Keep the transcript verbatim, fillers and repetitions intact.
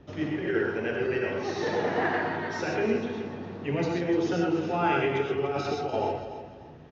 be bigger than everybody else. Second, you must be able to send them flying into the glass wall.